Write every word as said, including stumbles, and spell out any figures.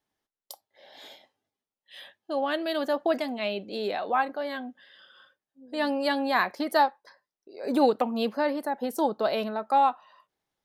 คือว่านไม่รู้จะพูดยังไงดีอะ ว่านก็ยัง ยัง ยังอยากที่จะ ย อยู่ตรงนี้เพื่อที่จะพิสูจน์ตัวเอง แล้วก็